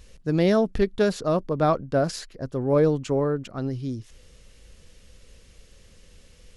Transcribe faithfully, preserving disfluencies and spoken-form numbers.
The mail picked us up about dusk at the Royal George on the Heath.